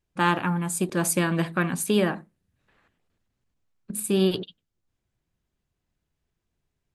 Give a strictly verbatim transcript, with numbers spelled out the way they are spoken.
a una situación desconocida. Sí,